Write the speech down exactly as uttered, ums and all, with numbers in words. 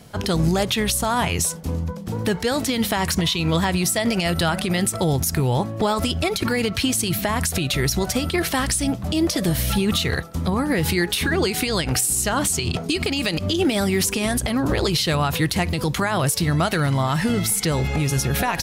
up to ledger size. The built-in fax machine will have you sending out documents old school, while the integrated P C fax features will take your faxing into the future. Or if you're truly feeling saucy, you can even email your scans and really show off your technical prowess to your mother-in-law, who still uses her fax